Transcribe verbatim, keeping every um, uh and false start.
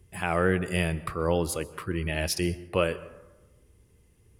Howard and Pearl is like pretty nasty, but